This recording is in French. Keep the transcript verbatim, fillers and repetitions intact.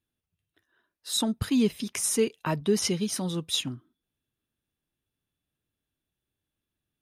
Son prix est fixé à deux séries sans option.